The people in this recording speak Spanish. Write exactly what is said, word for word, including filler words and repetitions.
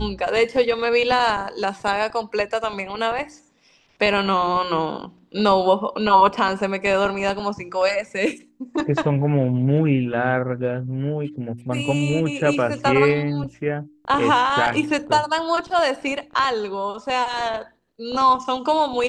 nunca. De hecho, yo me vi la, la saga completa también una vez, pero no, no, no hubo, no hubo chance, me quedé dormida como cinco veces. Que son como muy largas, muy, como van con Sí, mucha y se tardan mucho. paciencia. Ajá, y se Exacto. tardan mucho a decir algo, o sea, no, son como muy